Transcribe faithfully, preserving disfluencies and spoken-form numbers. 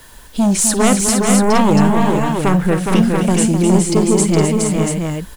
He swept Maria from her feet as he lifted his head.